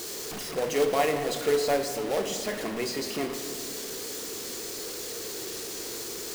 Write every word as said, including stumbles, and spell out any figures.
While Joe Biden has criticized the largest tech companies, his campaign